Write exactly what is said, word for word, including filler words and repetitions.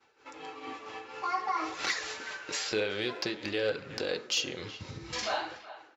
Советы для дачи.